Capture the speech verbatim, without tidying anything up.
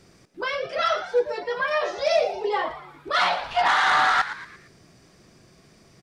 Майнкрафт, сука, это моя жизнь, блядь! Майнкрафт!